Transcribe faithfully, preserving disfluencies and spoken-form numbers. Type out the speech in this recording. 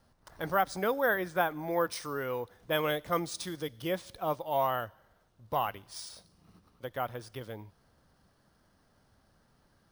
And perhaps nowhere is that more true than when it comes to the gift of our bodies that God has given.